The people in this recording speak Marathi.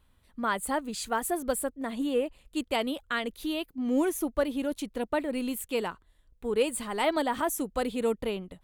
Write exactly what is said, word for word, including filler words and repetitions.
माझा विश्वासच बसत नाहीये की त्यांनी आणखी एक मूळ सुपरहिरो चित्रपट रिलीज केला. पुरे झालाय मला हा सुपरहिरो ट्रेंड.